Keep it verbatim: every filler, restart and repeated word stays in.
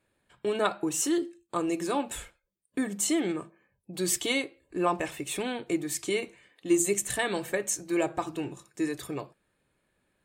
On a aussi un exemple ultime de ce qu'est l'imperfection et de ce qu'est les extrêmes, en fait, de la part d'ombre des êtres humains.